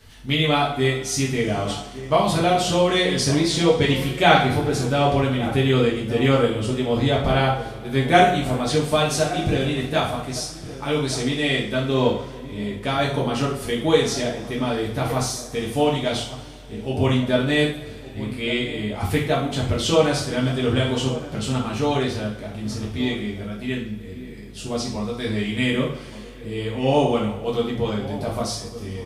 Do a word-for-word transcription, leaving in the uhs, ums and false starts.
mínima de siete grados. Vamos a hablar sobre el servicio Verifica, que fue presentado por el Ministerio del Interior en los últimos días para detectar información falsa y prevenir estafas, que es algo que se viene dando eh, cada vez con mayor frecuencia, el tema de estafas telefónicas eh, o por internet, eh, que eh, afecta a muchas personas. Generalmente los blancos son personas mayores a, a quienes se les pide que, que retiren eh, sumas importantes de dinero, eh, o bueno, otro tipo de, de estafas este,